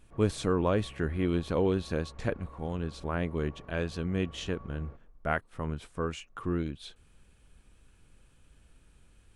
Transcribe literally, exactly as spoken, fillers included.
With Sir Leicester, he was always as technical in his language as a midshipman back from his first cruise.